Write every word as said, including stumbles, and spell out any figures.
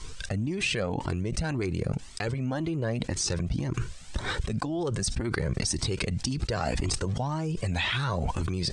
a new show on Midtown Radio every Monday night at seven p.m. The goal of this program is to take a deep dive into the why and the how of music.